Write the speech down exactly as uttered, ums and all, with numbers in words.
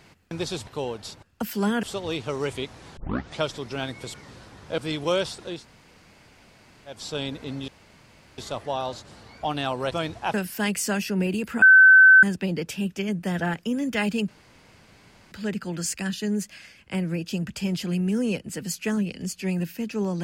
And this is Chords. A flood. Absolutely horrific. Coastal drowning for of the worst East I've seen in New South Wales on our record. A fake social media pro has been detected that are inundating political discussions and reaching potentially millions of Australians during the federal election.